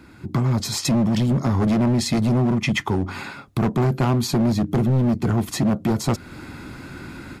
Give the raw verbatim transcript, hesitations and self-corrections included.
Palác s cimbuřím a hodinami s jedinou ručičkou. Proplétám se mezi prvními trhovci na Piazza